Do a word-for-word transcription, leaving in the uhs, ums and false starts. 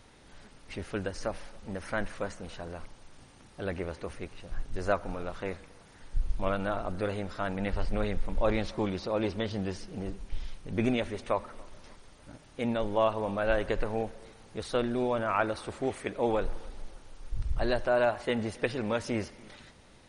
We should fill the saf in the front first, inshallah. Allah give us tawfiq, inshallah. Jazakumullah khair. Maulana Abdul Rahim Khan, many of us know him from Orient School. He used to always mention this in his, the beginning of his talk. Inna Allah wa malaikatahu yusalluna ala sufuf fil awwal. Allah Ta'ala sends His special mercies